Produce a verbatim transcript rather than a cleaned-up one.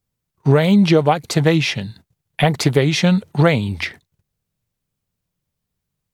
Range of activation. Activation range.